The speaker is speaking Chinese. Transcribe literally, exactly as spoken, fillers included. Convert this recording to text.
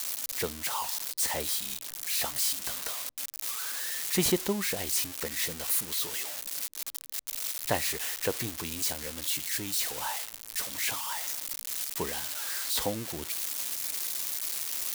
争吵、猜疑、伤心等等，这些都是爱情本身的副作用。但是这并不影响人们去追求爱、崇尚爱，不然从古